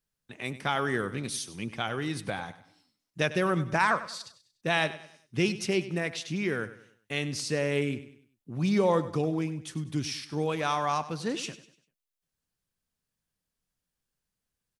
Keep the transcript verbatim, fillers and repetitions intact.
and Kyrie Irving, assuming Kyrie is back, that they're embarrassed, that they take next year and say, we are going to destroy our opposition.